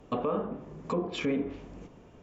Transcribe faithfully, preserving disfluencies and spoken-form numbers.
Apa? Cook Street